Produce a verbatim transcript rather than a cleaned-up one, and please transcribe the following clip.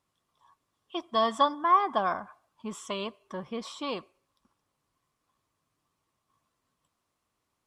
"It doesn't matter," he said to his sheep.